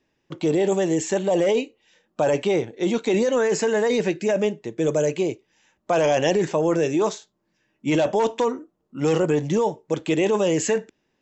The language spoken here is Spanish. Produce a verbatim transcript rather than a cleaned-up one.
querer obedecer la ley. ¿Para qué? Ellos querían obedecer la ley efectivamente, pero ¿para qué? Para ganar el favor de Dios. Y el apóstol los reprendió por querer obedecer